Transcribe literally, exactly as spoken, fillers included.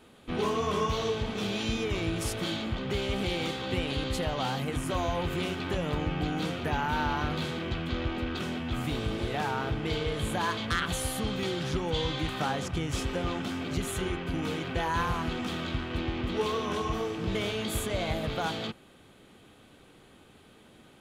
Oh, e eis que de repente ela resolve então mudar. Vira a mesa, assume o jogo e faz questão de se cuidar. Oh, nem serva